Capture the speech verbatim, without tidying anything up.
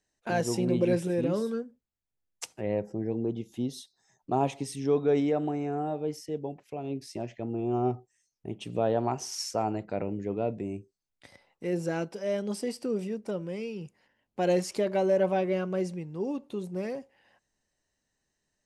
Foi um jogo Assim no meio Brasileirão, difícil. né? É, foi um jogo meio difícil. Mas acho que esse jogo aí amanhã vai ser bom pro Flamengo, sim. Acho que amanhã a gente vai amassar, né, cara? Vamos jogar bem. Exato. É, não sei se tu viu também. Parece que a galera vai ganhar mais minutos, né?